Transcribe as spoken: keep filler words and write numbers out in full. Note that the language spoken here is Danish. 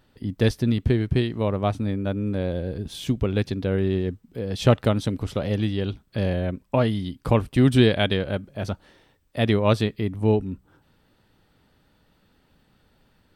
i Destiny PvP, hvor der var sådan en eller anden uh, super legendary uh, shotgun, som kunne slå alle ihjel. Uh, og i Call of Duty er det, uh, altså, er det jo også et våben.